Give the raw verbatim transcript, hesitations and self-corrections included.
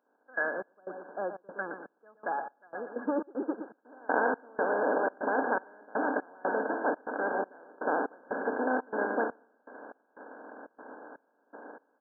uh, it's like a different skill set, right? uh, so like my time, I'm not gonna lie, they just like